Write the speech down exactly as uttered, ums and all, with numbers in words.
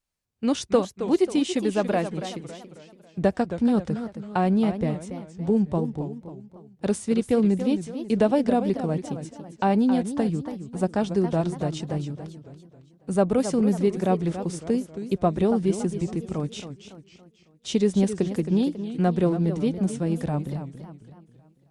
Ну что, ну, будете еще безобразничать? Да как пнет их, а они опять. Бум по лбу. Рассвирепел медведь, и давай грабли колотить. А они не отстают, за каждый удар сдачи дают. Забросил медведь грабли в кусты и побрел весь избитый прочь. Через несколько дней набрел медведь на свои грабли.